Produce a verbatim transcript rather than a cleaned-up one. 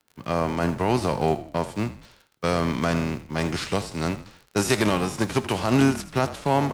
äh, meinen Browser offen, äh, meinen, meinen geschlossenen. Das ist ja genau, das ist eine Kryptohandelsplattform,